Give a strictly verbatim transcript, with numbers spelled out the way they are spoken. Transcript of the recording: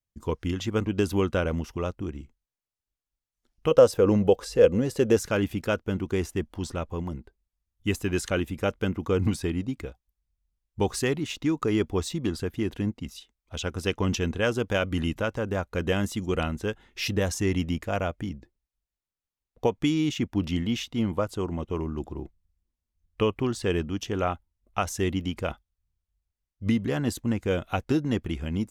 copil și pentru dezvoltarea musculaturii. Tot astfel, un boxer nu este descalificat pentru că este pus la pământ. Este descalificat pentru că nu se ridică. Boxerii știu că e posibil să fie trântiți, așa că se concentrează pe abilitatea de a cădea în siguranță și de a se ridica rapid. Copiii și pugiliștii învață următorul lucru. Totul se reduce la a se ridica. Biblia ne spune că atât neprihăniți